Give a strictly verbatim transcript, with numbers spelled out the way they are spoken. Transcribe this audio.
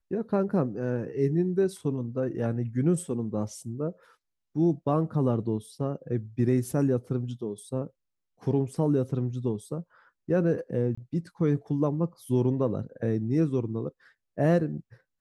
Ya kankam, e, eninde sonunda, yani günün sonunda aslında bu bankalarda olsa, e, bireysel yatırımcı da olsa, kurumsal yatırımcı da olsa, yani e, Bitcoin kullanmak zorundalar. E, niye zorundalar? Eğer